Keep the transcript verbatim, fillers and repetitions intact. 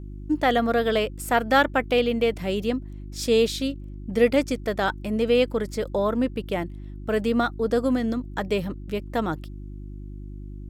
തലമുറകളെ സർദാർ പട്ടേലിന്റെ ധൈര്യം, ശേഷി, ദൃഢചിത്തത എന്നിവയെക്കുറിച്ച് ഓർമ്മിപ്പിക്കാൻ പ്രതിമ ഉതകുമെന്നും അദ്ദേഹം വ്യക്തമാക്കി.